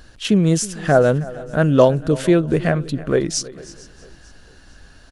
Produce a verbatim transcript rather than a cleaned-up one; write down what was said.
She missed Helen and longed to fill the empty place.